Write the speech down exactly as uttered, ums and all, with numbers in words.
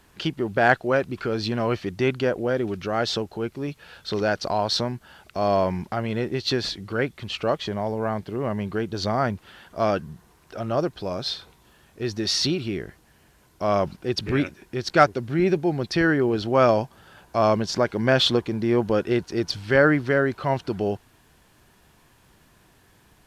keep your back wet, because you know if it did get wet it would dry so quickly. So that's awesome. um I mean it, it's just great construction all around through. I mean great design. Uh another plus is this seat here. Uh, it's bre yeah. it's got the breathable material as well. Um, it's like a mesh looking deal, but it's it's very very comfortable.